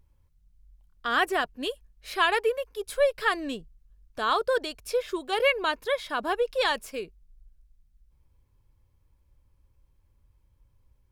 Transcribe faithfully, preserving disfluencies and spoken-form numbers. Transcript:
আজ আপনি সারাদিনে কিছুই খাননি, তাও তো দেখছি সুগারের মাত্রা স্বাভাবিকই আছে!